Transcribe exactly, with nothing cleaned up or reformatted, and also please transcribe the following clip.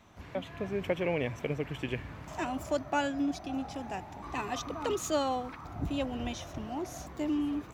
Așa se face România, sperăm să câștige. Da, în fotbal nu știi niciodată. Da, așteptăm să fie un meci frumos. Suntem